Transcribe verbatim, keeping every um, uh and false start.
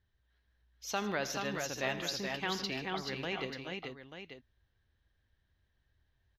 Some residents of Anderson County are related.